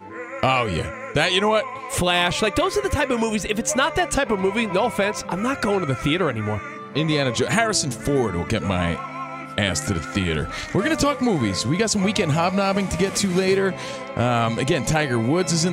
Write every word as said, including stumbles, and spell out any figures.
Oh, yeah. That, you know what? Flash. Like, those are the type of movies. If it's not that type of movie, no offense, I'm not going to the theater anymore. Indiana Jones. Harrison Ford will get my ass to the theater. We're going to talk movies. We got some weekend hobnobbing to get to later. Um, again, Tiger Woods is in